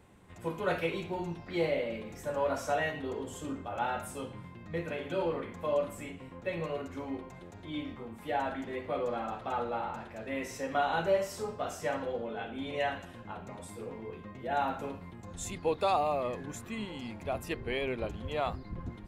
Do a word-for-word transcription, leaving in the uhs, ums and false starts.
Fortuna che i pompieri stanno ora salendo sul palazzo, mentre i loro rinforzi tengono giù il gonfiabile qualora la palla cadesse. Ma adesso passiamo la linea al nostro inviato. Si potà, Usti, grazie per la linea.